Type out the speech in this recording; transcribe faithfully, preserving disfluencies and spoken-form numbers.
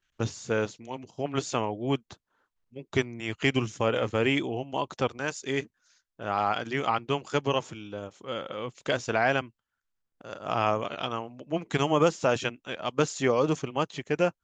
بس آه، اسمه ايه مخهم لسه موجود. ممكن يقيدوا الفريق فريق، وهم اكتر ناس ايه ع- ليه- عندهم خبرة في ال- في آه، في كأس العالم. آه، انا ممكن هما بس عشان بس يقعدوا في الماتش كده